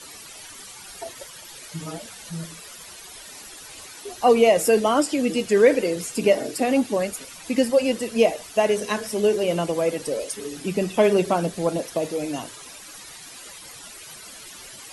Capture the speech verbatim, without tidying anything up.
Oh yeah, so last year we did derivatives to get turning points, because what you do, yeah, that is absolutely another way to do it. You can totally find the coordinates by doing that.